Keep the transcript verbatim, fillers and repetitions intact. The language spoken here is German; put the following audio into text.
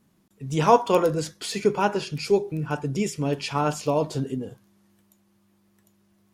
Die Hauptrolle des psychopathischen Schurken hatte diesmal Charles Laughton inne.